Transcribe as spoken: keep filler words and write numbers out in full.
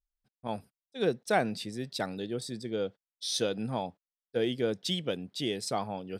哦，这个赞其实讲的就是这个神哈的一个基本介绍哈，有